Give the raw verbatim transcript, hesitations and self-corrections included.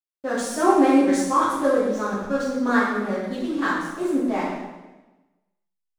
There are so many responsibilities on a person's mind when they're keeping house, isn't there?